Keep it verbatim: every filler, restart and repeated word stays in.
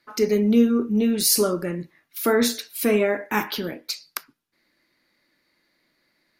adopted a new news slogan, First, Fair, Accurate.